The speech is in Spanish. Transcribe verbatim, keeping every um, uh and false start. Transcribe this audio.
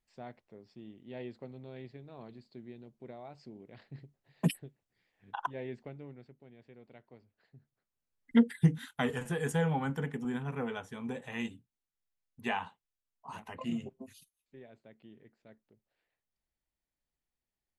Exacto, sí. Y ahí es cuando uno dice, no, yo estoy viendo pura basura. Y ahí es cuando uno se pone a hacer otra cosa. Ay, ese, ese es el momento en el que tú tienes la revelación de, hey, ya, Ya, hasta aquí. sí, hasta aquí, exacto.